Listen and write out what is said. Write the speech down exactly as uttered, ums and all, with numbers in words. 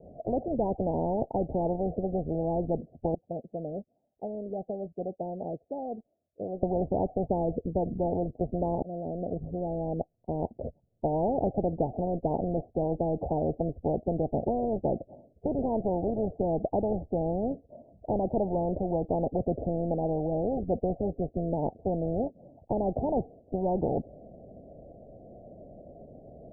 looking back now, I probably should have just realized that sports weren't for me. I mean, yes, I was good at them, like I said, it was a way for exercise, but that was just not in alignment with who I am at all. I could have definitely gotten the skills I acquired from sports in different ways, like student council, leadership, other things, and I could have learned to work on it with a team in other ways, but this was just not for me, and I kind of struggled